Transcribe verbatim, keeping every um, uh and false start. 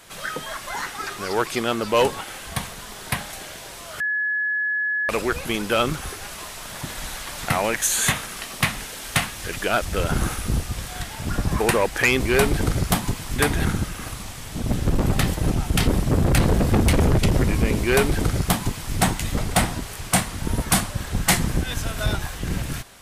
They're working on the boat. A lot of work being done. Alex, they've got the boat all painted good. Did looking pretty dang good.